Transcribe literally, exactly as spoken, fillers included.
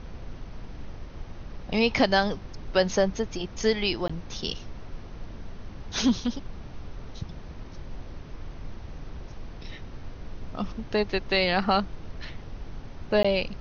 因为可能本身自己自律问题。哦，对对对，然后对。